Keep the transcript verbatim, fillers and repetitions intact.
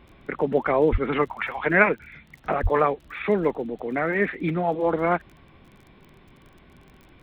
convocado dos veces al Consejo General. Ada Colau solo convocó una vez y no aborda